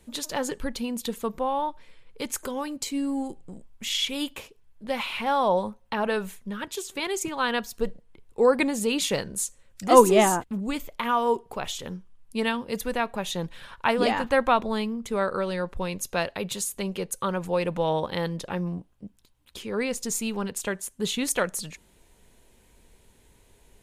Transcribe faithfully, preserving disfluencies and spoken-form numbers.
just as it pertains to football, it's going to shake the hell out of not just fantasy lineups, but organizations. This oh, yeah. is without question. You know, it's without question. I like yeah. that they're bubbling to our earlier points, but I just think it's unavoidable, and I'm curious to see when it starts, the shoe starts to